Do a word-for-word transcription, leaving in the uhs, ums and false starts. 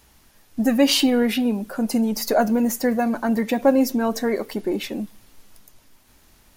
The Vichy regime continued to administer them under Japanese military occupation.